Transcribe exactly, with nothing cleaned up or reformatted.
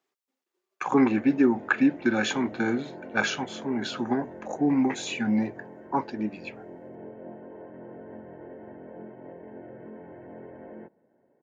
Premier vidéoclip de la chanteuse, la chanson est souvent promotionnée en télévision.